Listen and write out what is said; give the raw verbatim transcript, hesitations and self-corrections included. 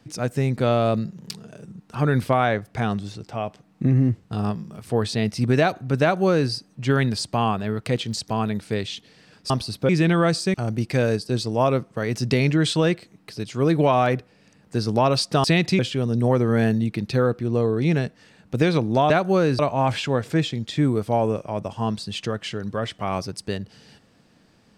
I think um, one hundred five pounds was the top mm-hmm. um, for Santee, but that but that was during the spawn. They were catching spawning fish. It's interesting uh, because there's a lot of right. It's a dangerous lake because it's really wide. There's a lot of stumps. Santee, especially on the northern end, you can tear up your lower unit. But there's a lot. That was a lot of offshore fishing too, with all the all the humps and structure and brush piles. It's been.